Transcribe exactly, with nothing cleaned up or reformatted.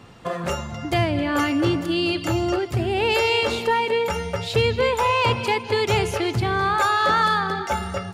दयानिधि भूतेश्वर शिव है चतुर सुजान,